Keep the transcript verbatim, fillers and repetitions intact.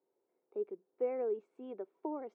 They could barely see the forest